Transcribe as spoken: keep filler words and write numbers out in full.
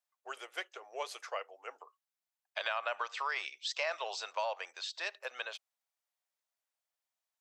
where the victim was a tribal member. And now number three, scandals involving the Stitt administration.